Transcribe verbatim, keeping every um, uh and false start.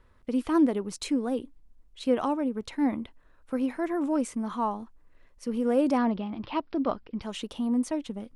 But he found that it was too late. She had already returned, for he heard her voice in the hall. So he lay down again and kept the book until she came in search of it.